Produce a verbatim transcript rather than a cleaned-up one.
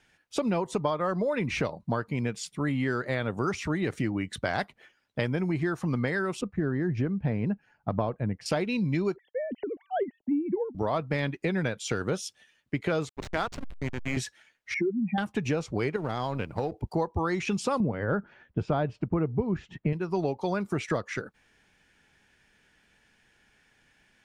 Some notes about our morning show, marking its three-year anniversary a few weeks back. And then we hear from the mayor of Superior, Jim Payne, about an exciting new expansion of high-speed or broadband internet service, because Wisconsin communities shouldn't have to just wait around and hope a corporation somewhere decides to put a boost into the local infrastructure.